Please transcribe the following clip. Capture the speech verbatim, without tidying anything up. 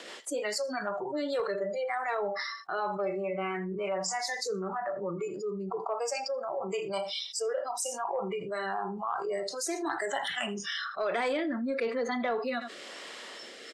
thì nói chung là nó cũng nhiều cái vấn đề đau đầu, uh, bởi vì là để làm sao cho trường nó hoạt động ổn định, rồi mình cũng có cái doanh thu nó ổn định này, số lượng học sinh nó ổn định và mọi uh, thu xếp mọi cái vận hành ở đây á, giống như cái thời gian đầu khi mà